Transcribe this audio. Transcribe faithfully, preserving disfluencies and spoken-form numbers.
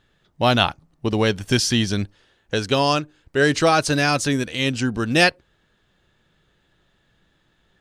Why not? With the way that this season has gone, Barry Trotz announcing that Andrew Brunette